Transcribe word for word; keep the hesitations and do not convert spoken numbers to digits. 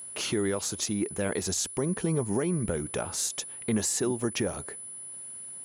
Curiosity, there is a sprinkling of rainbow dust in a silver jug.